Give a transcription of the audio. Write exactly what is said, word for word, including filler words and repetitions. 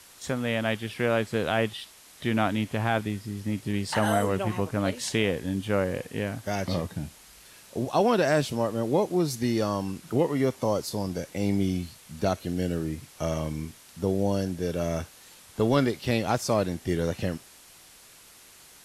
recently, and I just realized that I just do not need to have these. These need to be somewhere oh, where people can like see it and enjoy it. Yeah. Gotcha. Oh, okay. I wanted to ask you, Mark, man, what was the um, what were your thoughts on the Amy documentary? Um, the one that uh, the one that came, I saw it in theaters. I can't.